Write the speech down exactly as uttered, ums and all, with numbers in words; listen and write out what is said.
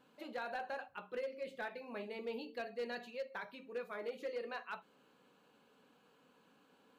ज्यादातर अप्रैल के स्टार्टिंग महीने में ही कर देना चाहिए ताकि पूरे फाइनेंशियल ईयर में आप